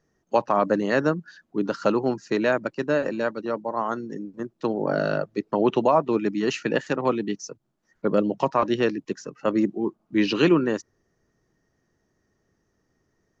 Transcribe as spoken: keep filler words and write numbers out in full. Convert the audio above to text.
قطع بني آدم ويدخلوهم في لعبة كده. اللعبة دي عبارة عن إن أنتوا آه، بتموتوا بعض، واللي بيعيش في الآخر هو اللي بيكسب. يبقى المقاطعة دي هي اللي بتكسب، فبيبقوا بيشغلوا الناس